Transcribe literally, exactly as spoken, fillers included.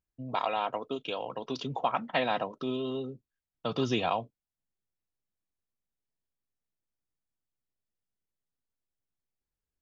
Bảo là đầu tư kiểu đầu tư chứng khoán hay là đầu tư đầu tư gì hả ông?